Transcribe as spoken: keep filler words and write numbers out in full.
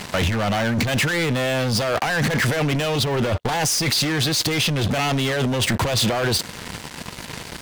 right here on Iron Country. And as our Iron Country family knows, over the last six years, this station has been on the air, the most requested artist